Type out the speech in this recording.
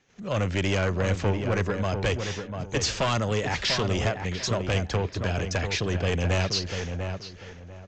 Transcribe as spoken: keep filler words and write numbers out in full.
on a video ref or whatever it might be. It's finally actually happening. It's not being talked about. It's actually been announced.